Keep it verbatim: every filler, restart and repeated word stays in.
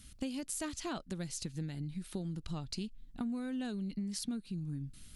They had sat out the rest of the men who formed the party and were alone in the smoking room.